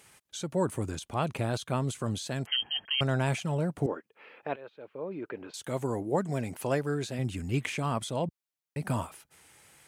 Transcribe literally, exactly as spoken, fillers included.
Support for this podcast comes from San Francisco International Airport. At S F O, you can discover award-winning flavors and unique shops all bake off.